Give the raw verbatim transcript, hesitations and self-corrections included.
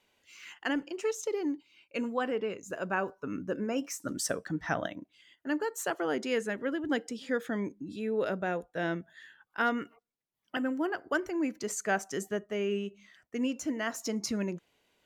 And I'm interested in in what it is about them that makes them so compelling. And I've got several ideas. I really would like to hear from you about them. Um, I mean, one one thing we've discussed is that they they need to nest into an